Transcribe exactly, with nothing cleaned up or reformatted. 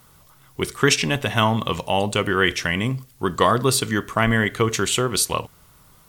With Christian at the helm of all W R A training, regardless of your primary coach or service level,